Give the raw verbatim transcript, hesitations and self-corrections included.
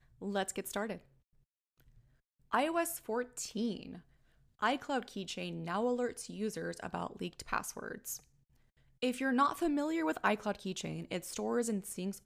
Let's get started. i O S fourteen. iCloud Keychain now alerts users about leaked passwords. If you're not familiar with iCloud Keychain, it stores and syncs